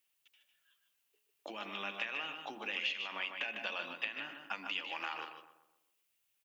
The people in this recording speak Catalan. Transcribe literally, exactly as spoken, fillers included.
Quan la tela cobreix la meitat de l'antena en diagonal.